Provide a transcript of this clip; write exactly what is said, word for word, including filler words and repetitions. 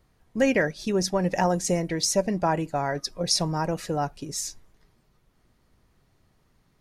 Later he was one of Alexander's seven bodyguards or somatophylakes.